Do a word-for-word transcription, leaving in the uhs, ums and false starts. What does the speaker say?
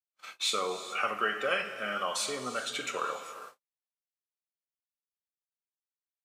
So have a great day, and I'll see you in the next tutorial.